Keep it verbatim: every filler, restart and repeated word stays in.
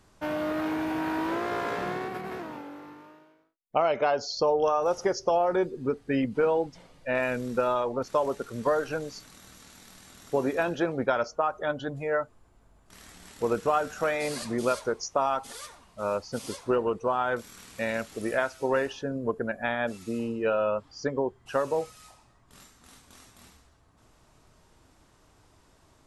All right, guys, so uh, let's get started with the build, and uh, we're going to start with the conversions. For the engine, we got a stock engine here. For the drivetrain, we left it stock uh, since it's rear-wheel drive. And for the aspiration, we're going to add the uh, single turbo.